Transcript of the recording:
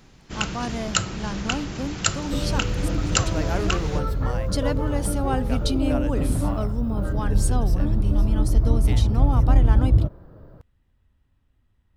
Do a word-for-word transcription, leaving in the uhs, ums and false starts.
apare la noi în două mii șaptesprezece. Celebrul eseu al Virginia Woolf, A Room of One's Own, din o mie nouă sute douăzeci și nouă, apare la noi